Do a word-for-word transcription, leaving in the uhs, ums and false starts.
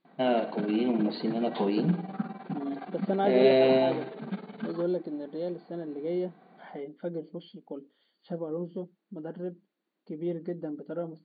اه قويين وممثلين قويين. بس انا عايز اقول لك حاجه، عايز اقول لك ان الريال السنه اللي جايه هينفجر في وش الكل. تشابي الونسو مدرب كبير جدا بطريقه